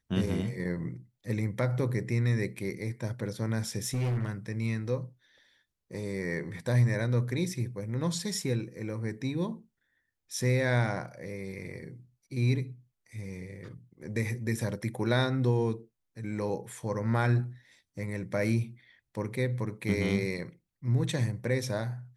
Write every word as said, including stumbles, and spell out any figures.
ujú, eh, el impacto que tiene de que estas personas se siguen manteniendo eh, está generando crisis. Pues no, no sé si el, el objetivo sea eh, ir eh, des- desarticulando lo formal en el país. ¿Por qué? ujú, Porque muchas empresas